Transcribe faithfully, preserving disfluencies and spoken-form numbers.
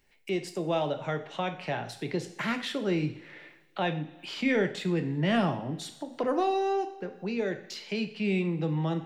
It's the Wild at Heart podcast, because actually I'm here to announce that we are taking the month